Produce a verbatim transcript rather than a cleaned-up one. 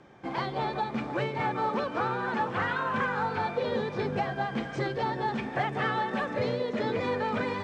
And never, we never were part of how I love you together, together. That's how it must be to live with.